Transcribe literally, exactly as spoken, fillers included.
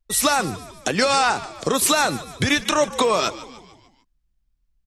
Руслан, алло, Руслан, бери трубку.